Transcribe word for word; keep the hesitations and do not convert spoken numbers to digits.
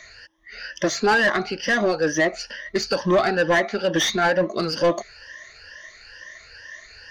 Das neue Antiterrorgesetz ist doch nur eine weitere Beschneidung unserer